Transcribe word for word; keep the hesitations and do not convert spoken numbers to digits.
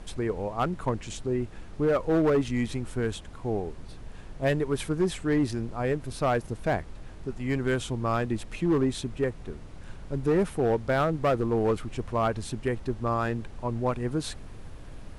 or unconsciously, we are always using first cause. And it was for this reason I emphasized the fact that the universal mind is purely subjective, and therefore bound by the laws which apply to subjective mind on whatever